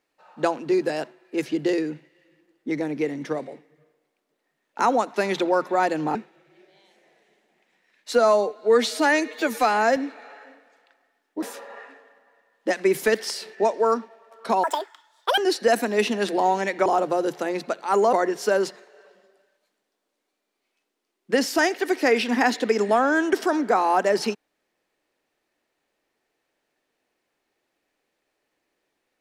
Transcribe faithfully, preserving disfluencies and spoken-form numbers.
Don't do that. If you do, you're going to get in trouble. I want things to work right in my life. So we're sanctified. That befits what we're called. And this definition is long and it goes a lot of other things, but I love it. It says, this sanctification has to be learned from God as he